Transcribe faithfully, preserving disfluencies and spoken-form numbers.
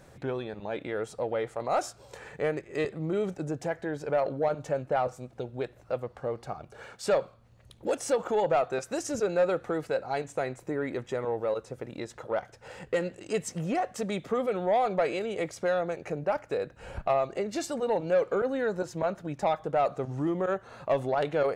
billion light years away from us, and it moved the detectors about one ten thousandth the width of a proton. So what's so cool about this? This is another proof that Einstein's theory of general relativity is correct. And it's yet to be proven wrong by any experiment conducted. Um, and just a little note, earlier this month we talked about the rumor of LIGO